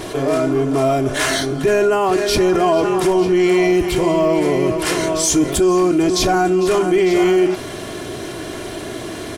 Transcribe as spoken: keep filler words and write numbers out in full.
من دلا چرا گمی تو ستون چندمی